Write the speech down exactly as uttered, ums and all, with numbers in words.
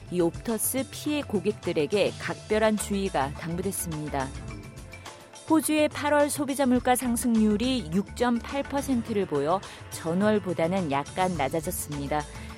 이 옵터스 피해 고객들에게 각별한 주의가 당부됐습니다. 호주의 팔월 소비자 물가 상승률이 육 점 팔 퍼센트를 보여 전월보다는 약간 낮아졌습니다.